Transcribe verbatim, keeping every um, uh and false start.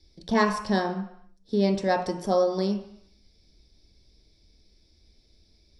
"Did Cass come?" he interrupted sullenly.